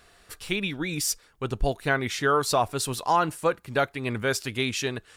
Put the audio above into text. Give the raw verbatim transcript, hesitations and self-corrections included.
Katie Reese with the Polk County Sheriff's Office was on foot conducting an investigation